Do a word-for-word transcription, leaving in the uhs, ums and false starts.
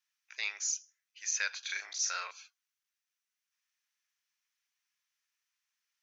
things he said to himself.